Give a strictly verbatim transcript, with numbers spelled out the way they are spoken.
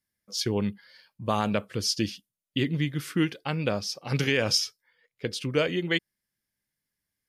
waren da plötzlich irgendwie gefühlt anders. Andreas, kennst du da irgendwelche